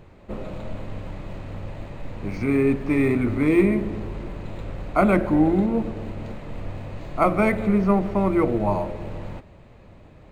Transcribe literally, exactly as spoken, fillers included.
J'ai été élevé à la cour avec les enfants du roi.